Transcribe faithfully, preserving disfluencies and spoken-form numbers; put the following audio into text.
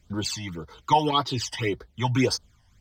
receiver. Go watch his tape. You'll be a